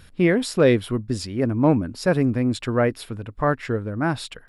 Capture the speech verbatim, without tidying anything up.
Here slaves were busy in a moment setting things to rights for the departure of their master.